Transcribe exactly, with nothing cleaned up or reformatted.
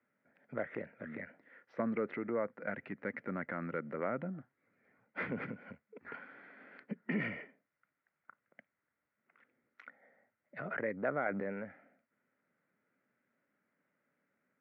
Verkligen, verkligen. Sandra, tror du att arkitekterna kan rädda världen? Ja, rädda världen.